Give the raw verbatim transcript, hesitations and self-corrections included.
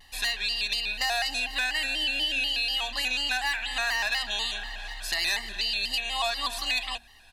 سبيل الله فلن يضل أعمالهم سيهديهم ويصلح